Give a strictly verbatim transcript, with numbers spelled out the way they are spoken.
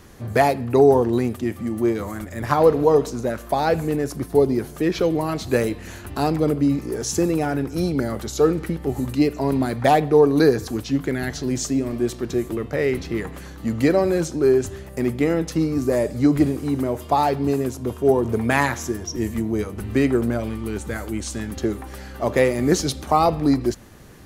backdoor link, if you will. And, and how it works is that five minutes before the official launch date, I'm gonna be sending out an email to certain people who get on my backdoor list, which you can actually see on this particular page here. You get on this list and it guarantees that you'll get an email five minutes before the masses, if you will, the bigger mailing list that we send to. Okay, and this is probably the